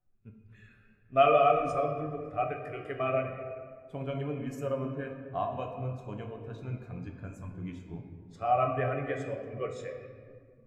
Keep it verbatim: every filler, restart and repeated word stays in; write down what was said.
날 아는 사람들도 다들 그렇게 말하네. 총장님은 윗사람한테 바보 같으면 전혀 못하시는 강직한 성격이시고 사람 대하는 게 서툰 걸세.